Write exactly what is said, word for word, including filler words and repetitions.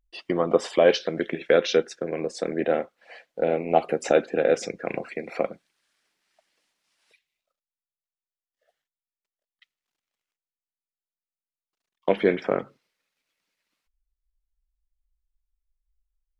wie man das Fleisch dann wirklich wertschätzt, wenn man das dann wieder ähm, nach der Zeit wieder essen kann, auf jeden Fall. Auf jeden Fall.